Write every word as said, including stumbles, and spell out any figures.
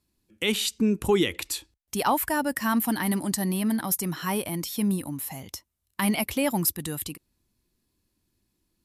echten Projekt. Die Aufgabe kam von einem Unternehmen aus dem High-End-Chemieumfeld. Ein erklärungsbedürftiges